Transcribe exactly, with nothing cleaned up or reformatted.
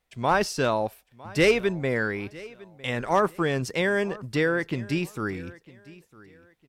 myself, Dave and Mary, and our friends Aaron, Derek, and D three.